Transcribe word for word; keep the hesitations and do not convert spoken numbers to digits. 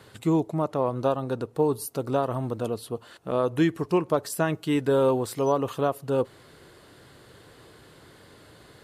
کې حکومت او همدارنګه د پوز تګلار هم بدل شو. دوی په ټول پاکستان کې د وسلوالو خلاف د